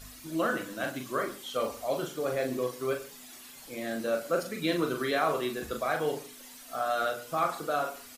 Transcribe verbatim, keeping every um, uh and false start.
learning, and that'd be great. So I'll just go ahead and go through it. And uh, let's begin with the reality that the Bible uh, talks about